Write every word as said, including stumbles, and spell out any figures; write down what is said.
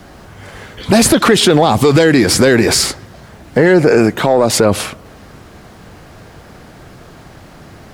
That's the Christian life. Oh, there it is. There it is. There, call thyself